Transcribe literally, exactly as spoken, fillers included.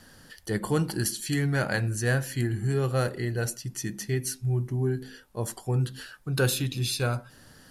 Der Grund ist vielmehr ein sehr viel höherer Elastizitätsmodul aufgrund unterschiedlicher